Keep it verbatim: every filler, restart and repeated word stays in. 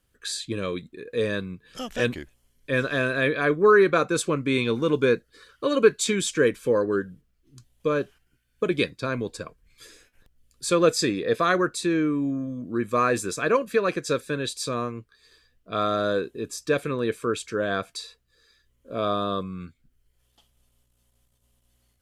you know, and oh, thank and, you. And and I, I worry about this one being a little bit a little bit too straightforward, but but again, time will tell. So let's see. If I were to revise this, I don't feel like it's a finished song. Uh, it's definitely a first draft. Um,